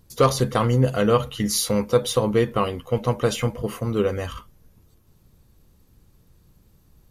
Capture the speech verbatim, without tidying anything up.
L'histoire se termine alors qu'ils sont absorbés par une contemplation profonde de la mer.